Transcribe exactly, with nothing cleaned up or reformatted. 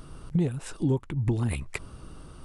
Smith looked blank.